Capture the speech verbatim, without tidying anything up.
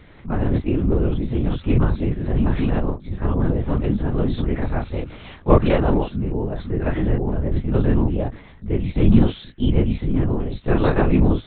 para vestir uno de los diseños que más veces han imaginado. Si alguna vez han pensado en sobrecasarse, porque hablamos de bodas, de trajes de boda, de vestidos de novia, de diseños y de diseñadores. Charla que abrimos